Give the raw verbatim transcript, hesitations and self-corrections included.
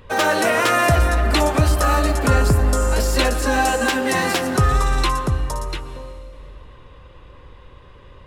Губы стали пресны, а сердце одно место.